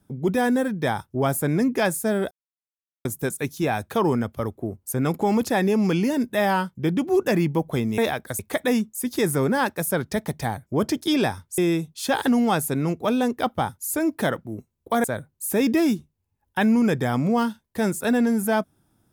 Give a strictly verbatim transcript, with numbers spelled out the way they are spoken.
gudanar da wasannin gasar ta tsakiya karo na farko, sannan kuma mutane miliyan ɗaya da dubu ɗari bakwai ne a ƙasar kaɗai suke zaune a ƙasar ta Qatar. Wataƙila sai sha'anin wasannin ƙwallon ƙafa sun karɓu ƙwarar, sai dai an nuna damuwa kan tsananin zafi.